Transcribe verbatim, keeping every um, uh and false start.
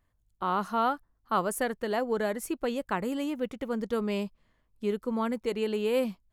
ஆஹா, அவசரத்துல ஒரு அரிசி பைய கடையிலேயே விட்டுட்டு வந்துட்டோமே, இருக்குமான்னு தெரியலையே.